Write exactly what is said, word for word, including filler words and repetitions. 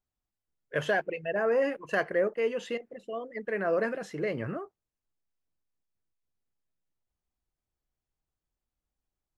O sea, primera vez, o sea, creo que ellos siempre son entrenadores brasileños, ¿no?